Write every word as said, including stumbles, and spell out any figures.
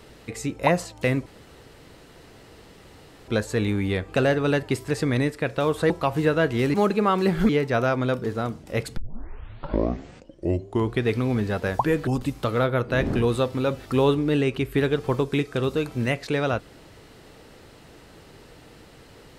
Galaxy S ten plus चली हुई है। कलर वलर किस तरह से मैनेज करता है और सही काफ़ी ज़्यादा रियल मोड के मामले में ये ज़्यादा मतलब ऐसा ओके ओके देखने को मिल जाता है। बैक बहुत ही तगड़ा करता है, क्लोजअप मतलब क्लोज में लेके फिर अगर फोटो क्लिक करो तो एक नेक्स्ट लेवल आता है।